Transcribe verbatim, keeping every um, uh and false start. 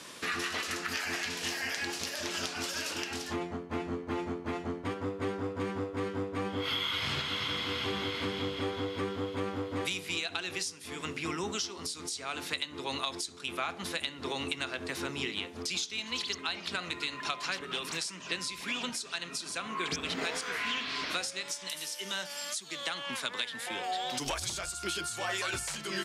Wie wir alle wissen, führen biologische und soziale Veränderungen auch zu privaten Veränderungen innerhalb der Familie. Sie stehen nicht im Einklang mit den Parteibedürfnissen, denn sie führen zu einem Zusammengehörigkeitsgefühl, was letzten Endes immer zu Gedankenverbrechen führt. Du weißt, ich scheiß es mich in zwei, alles zieht um